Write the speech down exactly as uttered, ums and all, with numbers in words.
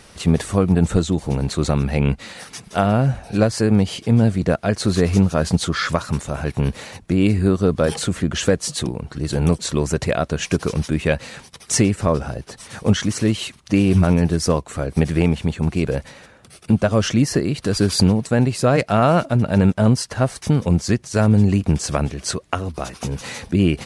die mit folgenden Versuchungen zusammenhängen. A. Lasse mich immer wieder allzu sehr hinreißen zu schwachem Verhalten. B. Höre bei zu viel Geschwätz zu und lese nutzlose Theaterstücke und Bücher. C. Faulheit. Und schließlich D. Mangelnde Sorgfalt, mit wem ich mich umgebe. Daraus schließe ich, dass es notwendig sei, a. an einem ernsthaften und sittsamen Lebenswandel zu arbeiten, b.